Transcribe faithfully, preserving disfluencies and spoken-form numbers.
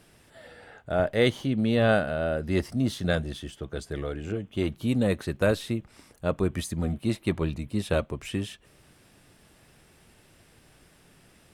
έχει μια διεθνή συνάντηση στο Καστελόριζο και εκεί να εξετάσει από επιστημονικής και πολιτικής άποψης